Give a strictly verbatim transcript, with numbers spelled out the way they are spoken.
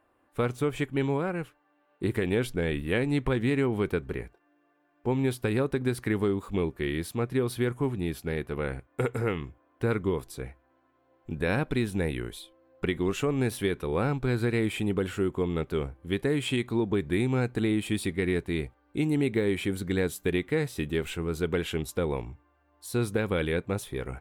Форцовщик мемуаров? И, конечно, я не поверил в этот бред. Помню, стоял тогда с кривой ухмылкой и смотрел сверху вниз на этого торговца. Да, признаюсь, приглушенный свет лампы, озаряющий небольшую комнату, витающие клубы дыма от тлеющей сигареты и немигающий взгляд старика, сидевшего за большим столом, создавали атмосферу.